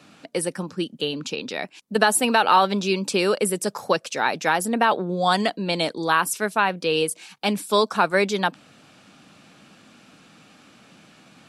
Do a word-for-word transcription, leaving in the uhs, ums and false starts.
is a complete game changer. The best thing about Olive and June too is it's a quick dry. Dries in about one minute, lasts for five days, and full coverage in up